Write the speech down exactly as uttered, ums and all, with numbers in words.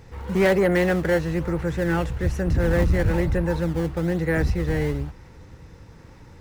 Diàriament, empreses i professionals presten serveis i realitzen desenvolupaments gràcies a ell.